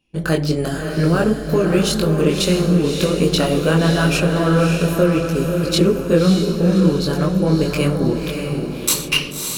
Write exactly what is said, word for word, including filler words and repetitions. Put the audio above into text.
Nkagina niwe arikukorera ekitongole ky'enguuto ekya Uganda National Road Authority ekirikukorera omu kuhumuza n'okwombeka enguuto.